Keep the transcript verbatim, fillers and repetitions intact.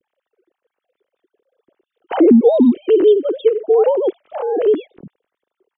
Альбом Филиппа Киркорова старый.